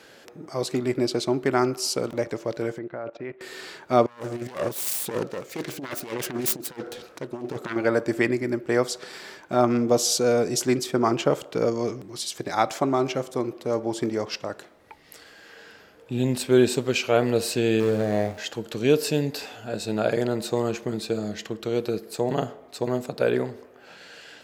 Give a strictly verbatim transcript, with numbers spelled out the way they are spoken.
ausgeglichene Saisonbilanz, leichte Vorteile für den K A C. Aber wie wir aus der Viertelfinalserie schon wissen, zählt der Grunddurchgang relativ wenig in den Playoffs. Was ist Linz für Mannschaft? Was ist für eine Art von Mannschaft und wo sind die auch stark? Linz würde ich so beschreiben, dass sie strukturiert sind. Also in der eigenen Zone spielen sie eine strukturierte Zone, Zonenverteidigung.